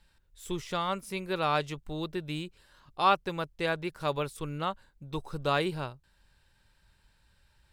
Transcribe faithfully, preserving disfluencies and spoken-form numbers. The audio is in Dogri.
सुशांत सिंह राजपूत दी आत्महत्या दी खबर सुनना दुखदाई हा।